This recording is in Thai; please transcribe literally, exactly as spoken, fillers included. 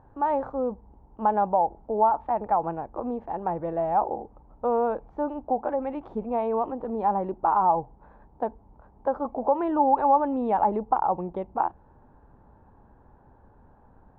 ไม่คือมันอะบอกกูว่าแฟนเก่ามันอะก็มีแฟนใหม่ไปแล้วเออซึ่งกูก็เลยไม่ได้คิดไงว่ามันจะมีอะไรหรือเปล่าแต่แต่คือกูก็ไม่รู้ไงว่ามันมีอะไรหรือเปล่ามึงเก็ทปะ